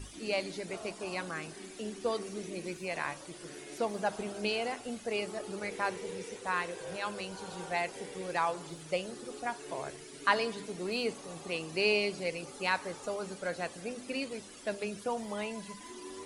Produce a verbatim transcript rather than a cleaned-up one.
e L G B T Q I A mais, em todos os níveis hierárquicos. Somos a primeira empresa do mercado publicitário realmente diversa e plural de dentro para fora. Além de tudo isso, empreender, gerenciar pessoas e projetos incríveis, também sou mãe de